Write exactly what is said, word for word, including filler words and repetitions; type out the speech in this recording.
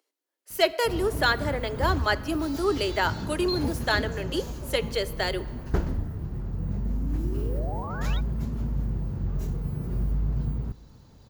సెట్టర్లు సాధారణంగా మధ్య ముందు లేదా కుడి ముందు స్థానం నుండి సెట్ చేస్తారు.